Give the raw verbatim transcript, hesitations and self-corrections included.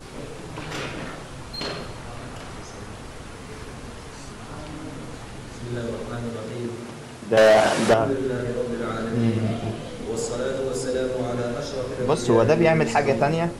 Bismillahirrahmanirrahim. ده ده والصلاة والسلام على أشرف. بص هو ده بيعمل حاجة تانية